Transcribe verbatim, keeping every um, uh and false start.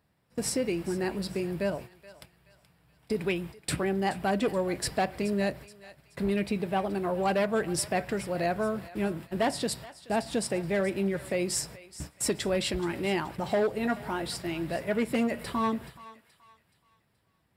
the city when that was being built? Did we trim that budget? Were we expecting that community development or whatever, inspectors, whatever? You know, and that's just that's just a very in-your-face situation right now. The whole enterprise thing, that everything that Tom